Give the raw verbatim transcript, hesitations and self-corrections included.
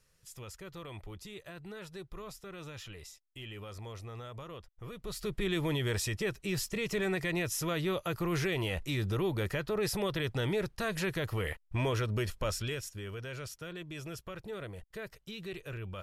с которым пути однажды просто разошлись. Или, возможно, наоборот. Вы поступили в университет и встретили, наконец, свое окружение и друга, который смотрит на мир так же, как вы. Может быть, впоследствии вы даже стали бизнес-партнерами, как Игорь Рыбак.